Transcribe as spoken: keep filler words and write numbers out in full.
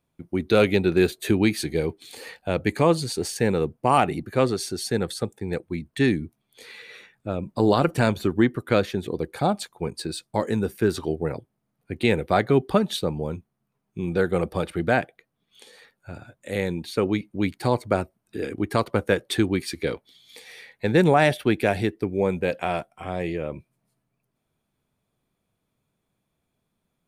we dug into this two weeks ago, uh, because it's a sin of the body, because it's a sin of something that we do, um, a lot of times the repercussions or the consequences are in the physical realm. Again, if I go punch someone, they're going to punch me back. Uh, and so we we talked about uh, we talked about that two weeks ago, and then last week I hit the one that I I um,